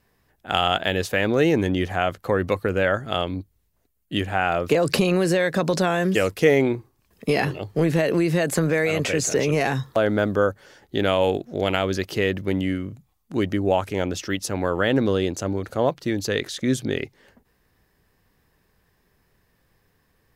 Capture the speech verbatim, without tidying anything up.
uh, and his family, and then you'd have Cory Booker there. Um, you'd have Gayle King was there a couple times. Gayle King. Yeah, you know, we've had we've had some very interesting. Yeah, I remember, you know, when I was a kid, when you would be walking on the street somewhere randomly, and someone would come up to you and say, "Excuse me."